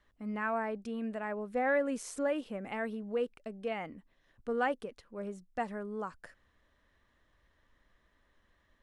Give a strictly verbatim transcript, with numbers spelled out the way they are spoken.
And now I deem that I will verily slay him ere he wake again. Belike it were his better luck.